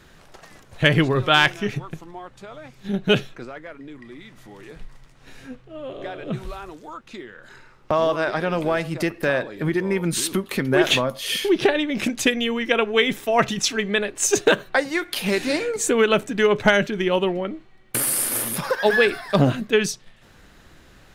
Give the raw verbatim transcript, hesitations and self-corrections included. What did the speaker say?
Hey, we're back. Work for Martelli? Because I got a new lead for you. Got a new line of work here. Oh, that, I don't know why he did that. We didn't even spook him that we much. We can't even continue. We gotta wait forty-three minutes. Are you kidding? So we'll have to do a part of the other one. Oh wait, oh, there's.